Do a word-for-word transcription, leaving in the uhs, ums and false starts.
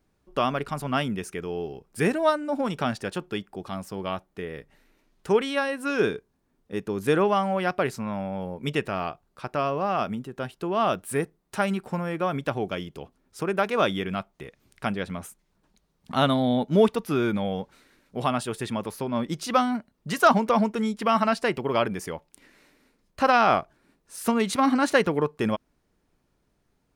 ょっとあんまり感想ないんですけど、ゼロワンの方に関してはちょっといっこ感想があって、とりあえず、えっと、ゼロワンをやっぱりその見てた方は見てた人は絶対にこの映画は見た方がいいと、それだけは言えるなって感じがします。あのー、もう一つのお話をしてしまうと、その一番実は本当は本当に一番話したいところがあるんですよ。ただその一番話したいところっていうのは